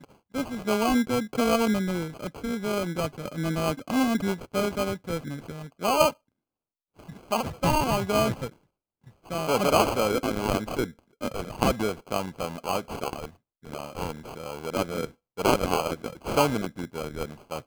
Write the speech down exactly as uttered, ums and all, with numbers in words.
This is the one good corona move. Approval and doctor. And then they're like, oh, to expose other prisoners. They're like, oh! Stop, stop, I got it. So, but also, I mean, I'm still, uh, hard to come from outside, you know, and, uh, that other, that other, uh, so many people are getting stuck